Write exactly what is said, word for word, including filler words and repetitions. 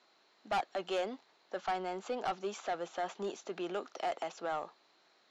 But again, the financing of these services needs to be looked at as well.